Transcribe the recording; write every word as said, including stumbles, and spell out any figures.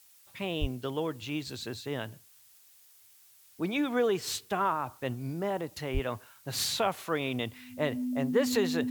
pain the Lord Jesus is in, when you really stop and meditate on the suffering, and, and, and this is